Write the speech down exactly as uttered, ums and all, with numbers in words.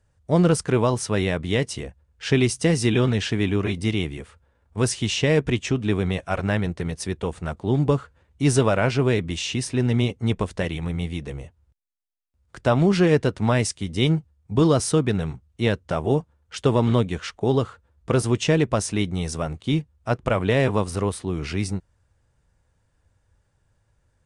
Он раскрывал свои объятия, шелестя зеленой шевелюрой деревьев, восхищая причудливыми орнаментами цветов на клумбах и завораживая бесчисленными неповторимыми видами. К тому же этот майский день был особенным и от того, что во многих школах прозвучали последние звонки, отправляя во взрослую жизнь